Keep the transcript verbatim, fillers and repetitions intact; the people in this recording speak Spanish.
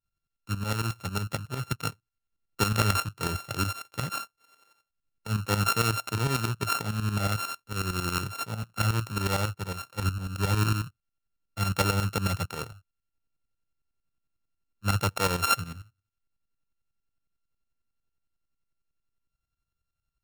y no directamente al precio que tenga la superestadística. Entonces creo yo que son más, eh, son más utilizadas, pero el mundial lamentablemente mata todo. Mata todo, sí.